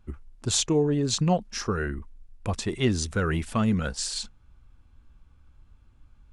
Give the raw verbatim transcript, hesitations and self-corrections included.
The story is not true, but it is very famous.